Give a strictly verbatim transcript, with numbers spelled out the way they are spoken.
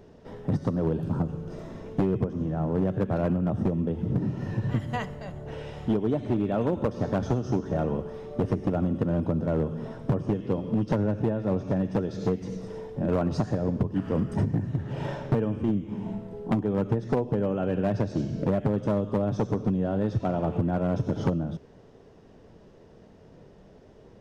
esto me huele mal. Y digo, pues mira, voy a prepararme una opción B. Y yo voy a escribir algo por si acaso surge algo. Y efectivamente me lo he encontrado. Por cierto, muchas gracias a los que han hecho el sketch. Lo han exagerado un poquito. Pero en fin, aunque grotesco, pero la verdad es así. He aprovechado todas las oportunidades para vacunar a las personas.